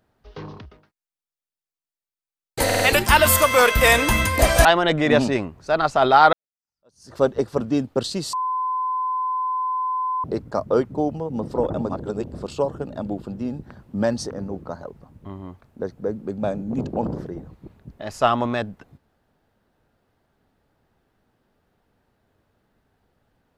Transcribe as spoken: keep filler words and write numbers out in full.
En dit alles gebeurt in... Simon Aguirre Singh, zijn salaris... Ik, ik verdien precies... Ik kan uitkomen, mevrouw en mijn kliniek verzorgen en bovendien mensen in nood kan helpen. Mm-hmm. Dus ik ben, ik ben niet ontevreden. En samen met...